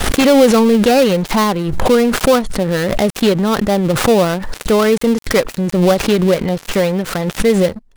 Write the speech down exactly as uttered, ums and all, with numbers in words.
Peter was only gay and chatty, pouring forth to her, as he had not done before, stories and descriptions of what he had witnessed during the French visit.